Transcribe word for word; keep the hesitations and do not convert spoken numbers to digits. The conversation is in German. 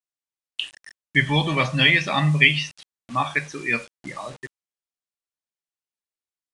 Bevor du was Neues anbrichst, mache zuerst die alte.